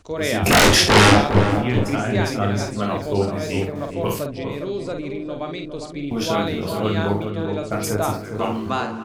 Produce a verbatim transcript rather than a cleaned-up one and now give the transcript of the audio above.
Corea. I cristiani possano essere una forza generosa di rinnovamento spirituale in ogni ambito della società.